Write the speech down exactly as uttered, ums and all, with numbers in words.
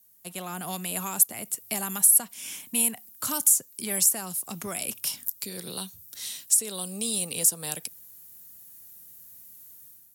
kaikilla on omia haasteita elämässä, niin cut yourself a break. Kyllä. Silloin niin iso merkitys.